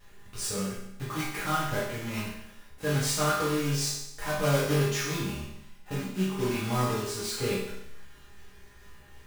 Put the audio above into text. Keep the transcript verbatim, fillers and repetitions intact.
So, the Greek contractor named Themistocles Papadimitrini had an equally marvelous escape.